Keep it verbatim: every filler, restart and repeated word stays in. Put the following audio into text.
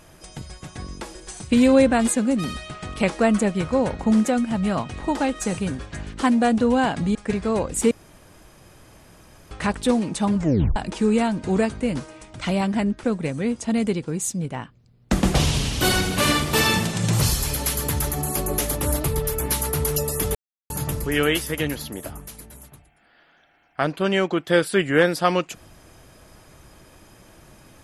브이오에이 방송은 객관적이고 공정하며 포괄적인 한반도와 미 그리고 세 각종 정보, 교양, 오락 등 다양한 프로그램을 전해드리고 있습니다. 브이오에이 세계뉴스입니다. 안토니오 구테르스 유엔 사무총